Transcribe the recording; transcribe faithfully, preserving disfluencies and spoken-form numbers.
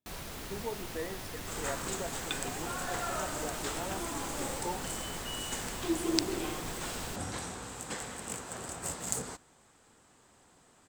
Tuvo diferencias creativas con algunas personas relacionadas con su